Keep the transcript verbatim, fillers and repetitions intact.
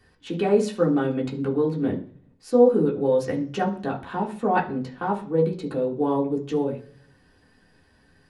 She gazed for a moment in bewilderment, saw who it was, and jumped up, half frightened, half ready to go wild with joy.